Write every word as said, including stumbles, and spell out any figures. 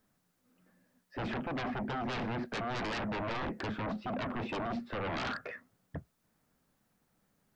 C'est surtout dans ses paysages espagnols et ardennais que son style impressionniste se remarque.